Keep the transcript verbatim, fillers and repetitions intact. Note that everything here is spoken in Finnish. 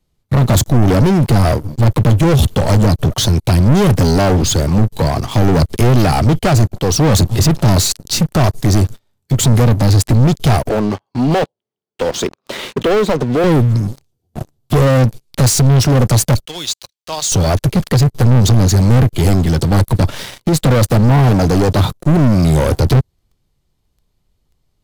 Rakas kuulija, minkä vaikkapa johtoajatuksen tai mietelauseen mukaan haluat elää? Mikä sitten on suosikki? Sitaattisi yksinkertaisesti, mikä on mottosi? Ja toisaalta voi tässä myös luoda sitä toista tasoa, että ketkä sitten on sellaisia merkkihenkilöitä vaikkapa historiasta ja maailmalta, joita kunnioitat.